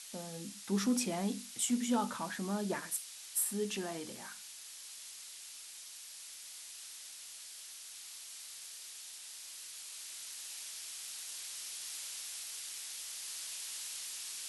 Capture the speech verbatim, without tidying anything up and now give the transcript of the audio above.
嗯，读书前需不需要考什么雅思之类的呀？